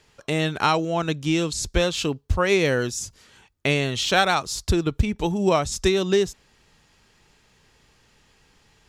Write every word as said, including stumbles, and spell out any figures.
And I want to give special prayers and shout outs to the people who are still listening.